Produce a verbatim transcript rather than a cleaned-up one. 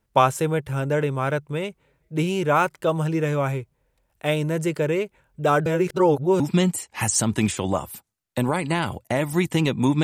पासे में ठहंदड़ इमारत में ॾींहं राति कमु हली रहियो आहे ऐं इन जे करे ॾाढी Movement has something she'll love. And right now, everything at Movement